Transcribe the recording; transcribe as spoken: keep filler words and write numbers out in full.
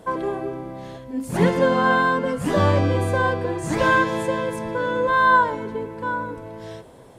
And sit around beside me, circumstances collide.